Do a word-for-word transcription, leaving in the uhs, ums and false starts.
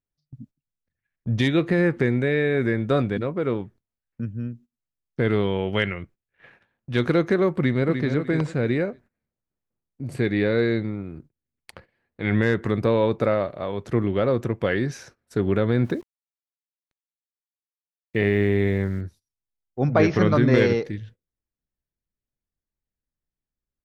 Yo digo que depende de en dónde, ¿no? Pero, Ujú. pero bueno, yo creo que lo primero que yo pensaría sería en, en irme de pronto a otra, a otro lugar, a otro país, seguramente. Em, Un de país en pronto donde, invertir.